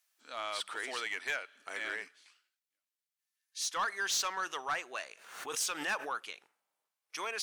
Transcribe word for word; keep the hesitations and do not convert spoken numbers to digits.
uh, before they get hit. I and agree. Start your summer the right way with some networking. Join us